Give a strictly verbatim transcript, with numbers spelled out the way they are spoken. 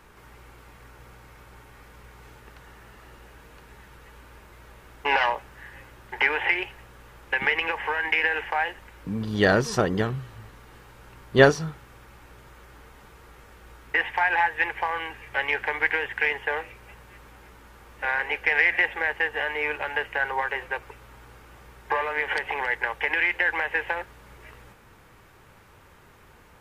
Now, do you see the meaning of run D L L file? Yes, yeah. Yes. This file has been found on your computer screen, sir. And you can read this message and you will understand what is the problem you're facing right now. Can you read that message, sir?